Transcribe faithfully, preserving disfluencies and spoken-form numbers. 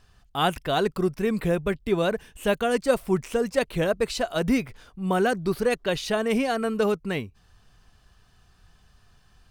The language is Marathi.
आजकाल कृत्रिम खेळपट्टीवर सकाळच्या फुटसलच्या खेळापेक्षा अधिक मला दुसऱ्या कशानेही आनंद होत नाही.